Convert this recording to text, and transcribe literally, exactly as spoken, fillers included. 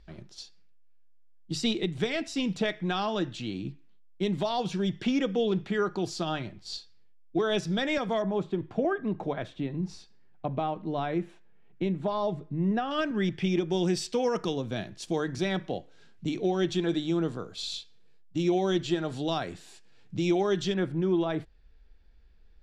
science. You see, advancing technology involves repeatable empirical science, whereas many of our most important questions about life involve non-repeatable historical events. For example, the origin of the universe, the origin of life, the origin of new life.